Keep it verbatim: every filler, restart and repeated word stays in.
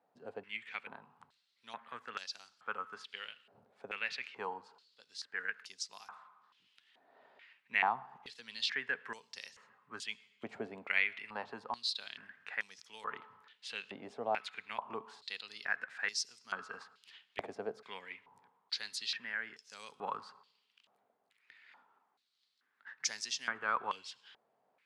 of a new covenant, not of the letter, but of the Spirit. For the letter kills, but the Spirit gives life. Now, if the ministry that brought death, was in, which was engraved in letters on stone, came with glory, so that the Israelites could not look steadily at the face of Moses because of its glory, transitionary though it was, transitionary though it was,